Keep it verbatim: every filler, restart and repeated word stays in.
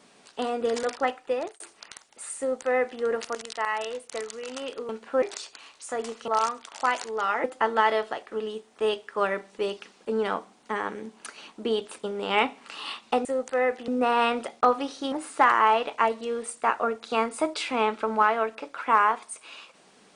and they look like this. Super beautiful, you guys. They're really push, so you can long quite large, a lot of like really thick or big, you know, um, beads in there, and super. And over here inside, I used that organza trim from Wild Orchid Crafts.